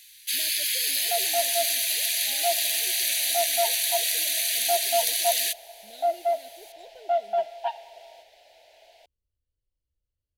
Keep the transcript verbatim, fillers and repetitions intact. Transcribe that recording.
నాకొచ్చిన మార్కులను బట్టి చూస్తే నాకు కావలసిన కాలేజీలో కోర్సులలో అడ్మిషన్ దొరకదని నా మీద నాకు కోపంగా ఉంది.